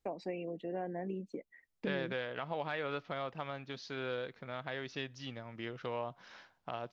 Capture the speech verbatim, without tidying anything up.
受，所以我觉得能理解。嗯对对，然后我还有的朋友，他们就是可能还有一些技能，比如说，啊、